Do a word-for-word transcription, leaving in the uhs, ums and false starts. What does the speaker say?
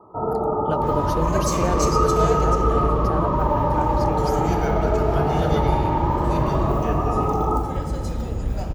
La producció industrial és explotada i realitzada per l'Encarts i Distribuïdora.